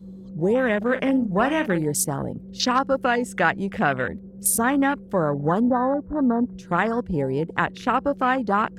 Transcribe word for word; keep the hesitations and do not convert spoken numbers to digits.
Wherever and whatever you're selling, Shopify's got you covered. Sign up for a one dollar per month trial period at shopify dot